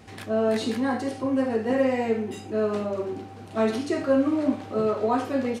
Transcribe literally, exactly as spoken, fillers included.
Și din acest punct de vedere, aș zice că nu o astfel de